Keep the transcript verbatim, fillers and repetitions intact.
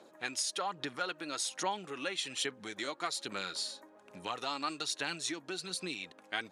and start developing a strong relationship with your customers. Vardhan understands your business need and